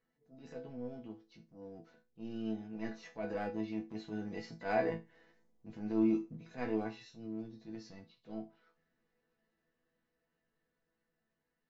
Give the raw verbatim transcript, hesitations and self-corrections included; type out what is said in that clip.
Começar do mundo, tipo, em metros quadrados de pessoas universitárias, entendeu? E, cara, eu acho isso muito interessante. Então,